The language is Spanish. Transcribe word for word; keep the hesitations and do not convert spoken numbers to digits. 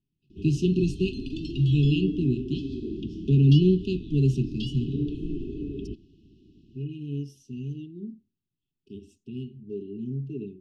que siempre esté delante de ti, pero nunca puedes alcanzarlo. ¿Qué es algo que esté delante de